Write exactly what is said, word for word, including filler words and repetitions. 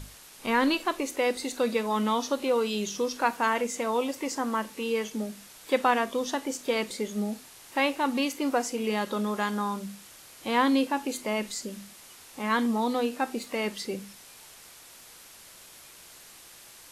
Εάν είχα πιστέψει στο γεγονός ότι ο Ιησούς καθάρισε όλες τις αμαρτίες μου και παρατούσα τις σκέψεις μου, θα είχα μπει στην Βασιλεία των Ουρανών. Εάν είχα πιστέψει, εάν μόνο είχα πιστέψει.